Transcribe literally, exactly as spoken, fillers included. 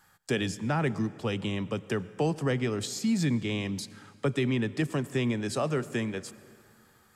that is not a group play game, but they're both regular season games, but they mean a different thing in this other thing that's